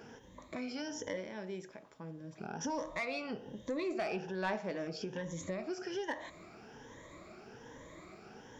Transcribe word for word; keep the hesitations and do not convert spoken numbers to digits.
but it's just at the end of the day it's quite pointless lah. So I mean to me it's like if life had an achievement system, because questions like